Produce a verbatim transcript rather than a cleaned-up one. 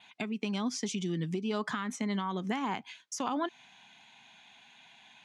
everything else that you do in the video content and all of that. So I want